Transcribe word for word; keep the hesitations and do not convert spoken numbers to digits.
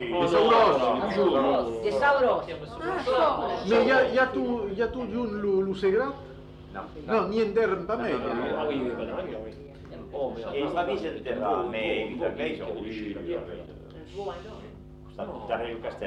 Desauros. Desauros. Mais il y a tout, il y a tout d'une le segrat. Non. Non, niente pas mais. Ah oui, oui, oui. Oh, mais sta visitera me, mitä keiso oli. Sta tarjoaa